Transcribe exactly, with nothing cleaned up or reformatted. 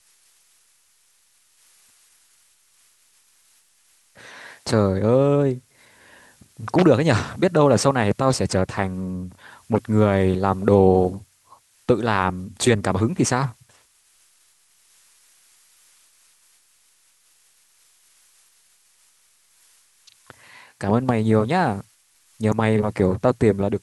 Trời ơi, cũng được ấy nhở. Biết đâu là sau này tao sẽ trở thành một người làm đồ tự làm truyền cảm hứng thì sao? Cảm ơn mày nhiều nhá. Nhờ mày mà kiểu tao tìm là được